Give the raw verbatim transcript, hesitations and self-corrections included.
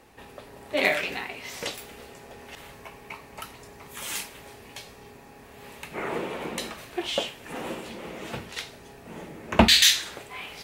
Very nice. Push.